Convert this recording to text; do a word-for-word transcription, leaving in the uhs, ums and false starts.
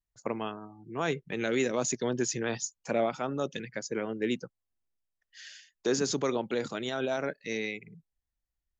forma no hay en la vida. Básicamente, si no es trabajando, tenés que hacer algún delito. Entonces es súper complejo. Ni hablar, eh,